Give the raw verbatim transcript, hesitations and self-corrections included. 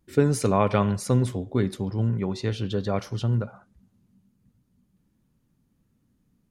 芬斯拉章僧俗贵族中有些是这家出生的。